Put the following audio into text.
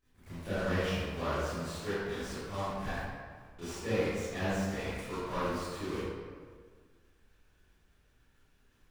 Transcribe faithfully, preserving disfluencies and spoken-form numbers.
Confederation was in strictness a compact. The states, as states, were parties to it.